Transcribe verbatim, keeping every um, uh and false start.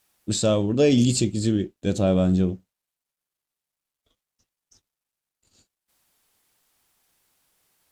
Mesela burada ilgi çekici bir detay bence bu.